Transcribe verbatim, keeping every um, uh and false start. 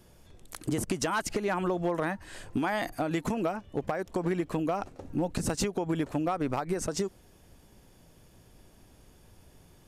जिसकी जांच के लिए हम लोग बोल रहे हैं। मैं लिखूंगा, उपायुक्त को भी लिखूंगा, मुख्य सचिव को भी लिखूंगा, विभागीय सचिव